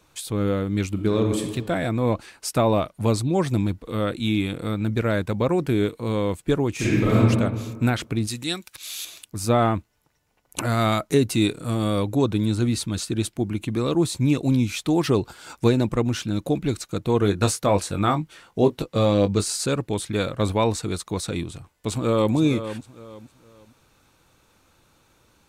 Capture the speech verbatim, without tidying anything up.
между Беларусью и Китаем, оно стало возможным и, и набирает обороты в первую очередь, потому что наш президент за эти годы независимости Республики Беларусь не уничтожил военно-промышленный комплекс, который достался нам от БССР после развала Советского Союза. Мы